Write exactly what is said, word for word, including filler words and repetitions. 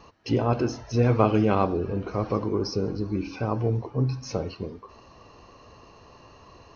Die Art ist sehr variabel in Körpergröße sowie Färbung und Zeichnung.